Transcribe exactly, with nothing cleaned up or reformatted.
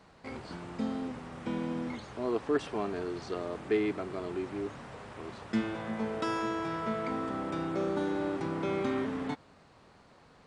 Well, the first one is uh, Babe, I'm Gonna Leave You.